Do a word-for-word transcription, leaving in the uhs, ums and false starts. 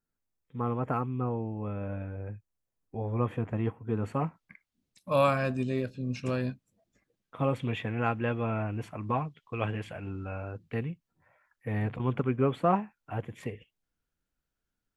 معلومات عامة و... وجغرافيا تاريخ وكده صح؟ اه عادي ليا فيهم شوية. خلاص مش هنلعب لعبة نسأل بعض، كل واحد يسأل آه، التاني. آه، طب انت بتجاوب صح هتتسأل.